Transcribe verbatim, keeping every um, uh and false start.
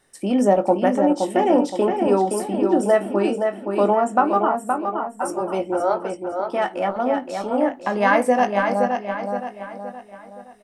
filhos era completamente diferente. Quem criou os filhos, né, foi, foram as babás, as governantas, porque ela não tinha, aliás, era, aliás, era, era